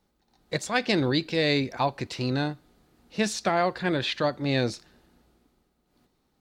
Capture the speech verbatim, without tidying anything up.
It's like Enrique Alcatina. His style kind of struck me as